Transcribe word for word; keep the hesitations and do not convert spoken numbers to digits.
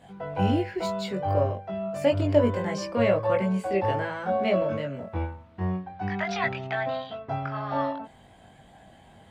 ビーフシチューか。最近食べてないし、今夜はこれにするかな。メモメモ。形は適当にこ